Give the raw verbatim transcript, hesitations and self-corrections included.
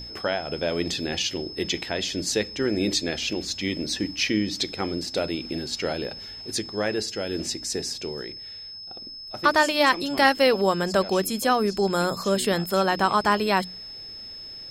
Proud of our international education sector and the international students who choose to come and study in Australia. It's a great Australian success story. 澳大利亚应该为我们的国际教育部门和选择来到澳大利亚